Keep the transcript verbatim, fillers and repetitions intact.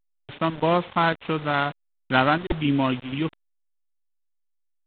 باز خواهد شد و روند بیمارگیری و